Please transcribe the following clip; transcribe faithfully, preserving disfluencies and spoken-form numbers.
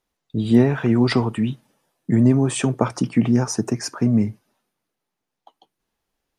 Hier et aujourd'hui, une émotion particulière s'est exprimée.